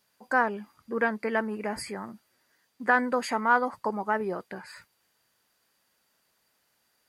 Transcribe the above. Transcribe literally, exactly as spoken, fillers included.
Vocal durante la migración, dando llamados como gaviotas.